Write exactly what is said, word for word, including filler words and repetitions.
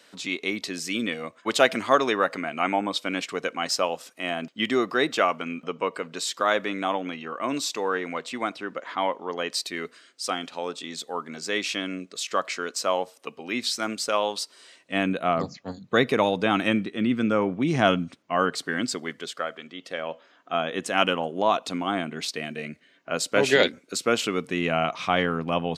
A to Xenu, which I can heartily recommend. I'm almost finished with it myself, and you do a great job in the book of describing not only your own story and what you went through, but how it relates to Scientology's organization, the structure itself, the beliefs themselves, and uh, right. break it all down. And and even though we had our experience that we've described in detail, uh, it's added a lot to my understanding, especially oh, especially with the uh, higher level